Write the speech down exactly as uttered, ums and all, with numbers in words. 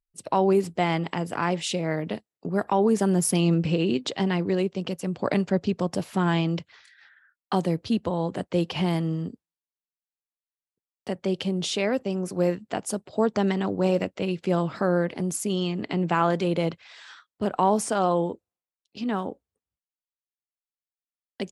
it's always been, as I've shared, we're always on the same page. And I really think it's important for people to find other people that they can that they can share things with that support them in a way that they feel heard and seen and validated, but also, you know, like